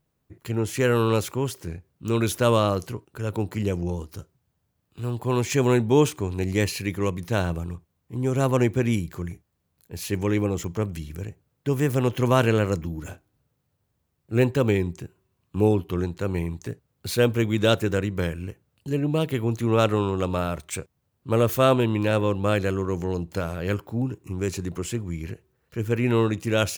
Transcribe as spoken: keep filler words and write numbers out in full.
che non si erano nascoste, non restava altro che la conchiglia vuota. Non conoscevano il bosco né gli esseri che lo abitavano, ignoravano i pericoli e se volevano sopravvivere dovevano trovare la radura. Lentamente, molto lentamente, sempre guidate da ribelle, le lumache continuarono la marcia, ma la fame minava ormai la loro volontà e alcune, invece di proseguire, preferirono ritirarsi